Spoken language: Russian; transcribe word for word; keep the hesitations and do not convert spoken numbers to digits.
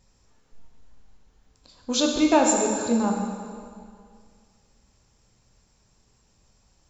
уже привязывай к хренам